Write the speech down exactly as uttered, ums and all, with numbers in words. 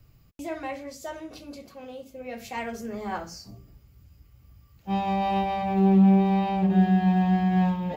These are measures seventeen to twenty-three of Shadows in the House.